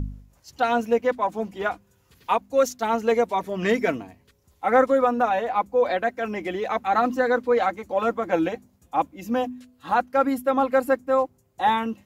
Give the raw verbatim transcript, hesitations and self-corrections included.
Stance लेके perform किया। आपको स्टांस लेके परफॉर्म नहीं करना है। अगर कोई बंदा आए आपको अटैक करने के लिए, आप आराम से अगर कोई आके कॉलर पकड़ ले, आप इसमें हाथ का भी इस्तेमाल कर सकते हो एंड